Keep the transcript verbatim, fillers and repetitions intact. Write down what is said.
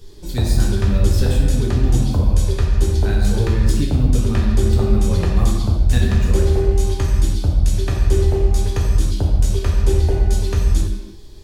It's been standard another session with more Squad. As always, keep an open mind, turn the volume up, and enjoy.